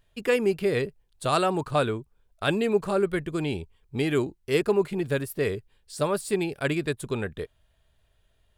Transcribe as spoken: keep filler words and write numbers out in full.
మీకై మీకే చాలా ముఖాలు, అన్ని ముఖాలు పెట్టుకుని మీరు ఏకముఖిని ధరిస్తే సమస్యని అడిగి తెచ్చుకున్నట్టే.